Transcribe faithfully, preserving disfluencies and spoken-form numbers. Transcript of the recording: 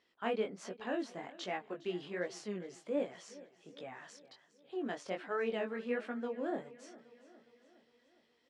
"I didn't suppose that chap would be here as soon as this," he gasped. "He must have hurried over here from the woods."